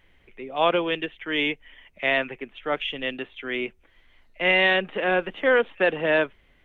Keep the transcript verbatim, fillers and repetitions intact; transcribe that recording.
the auto industry and the construction industry. And uh, the tariffs that have